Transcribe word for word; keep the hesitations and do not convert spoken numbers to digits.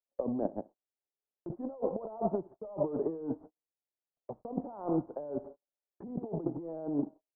a minute. But you know, what I've discovered is sometimes as people begin